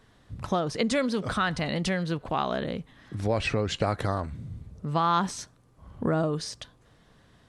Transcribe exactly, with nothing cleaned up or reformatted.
close in terms of content, in terms of quality. voss roast dot com. voss roast